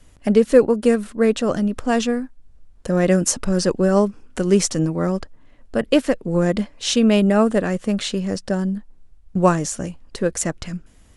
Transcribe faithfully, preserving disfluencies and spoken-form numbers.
And if it will give Rachel any pleasure, though I don't suppose it will, the least in the world, but if it would, she may know that I think she has done wisely to accept him.